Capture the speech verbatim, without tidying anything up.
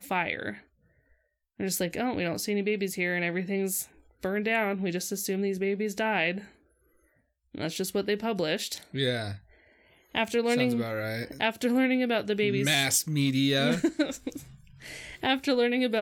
fire. They're just like, oh, we don't see any babies here and everything's burned down. We just assume these babies died. And that's just what they published. Yeah. After learning, Sounds about right. After learning about the babies... Mass media. After learning about